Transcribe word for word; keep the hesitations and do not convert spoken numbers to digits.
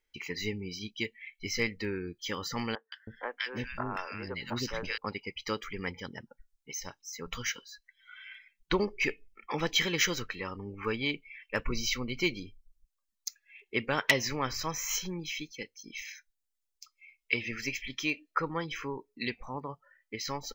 c'est que la deuxième musique, c'est celle de qui ressemble un peu à en décapitant tous les mannequins de la map. Mais ça, c'est autre chose. Donc, on va tirer les choses au clair. Donc, vous voyez la position des Teddy. Et ben, elles ont un sens significatif. Et je vais vous expliquer comment il faut les prendre, les sens